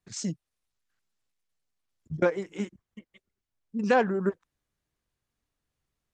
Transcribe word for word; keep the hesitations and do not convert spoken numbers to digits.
Si. Bah, et, et- et là, le, le